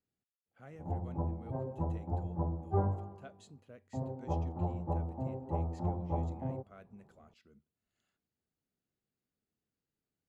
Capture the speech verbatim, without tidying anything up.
Hi everyone and welcome to Tech Talk, the home for tips and tricks to boost your creativity and tech skills using iPad in the classroom.